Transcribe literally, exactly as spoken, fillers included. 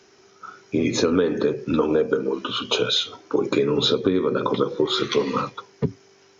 Inizialmente non ebbe molto successo, poiché non sapeva da cosa fosse formato.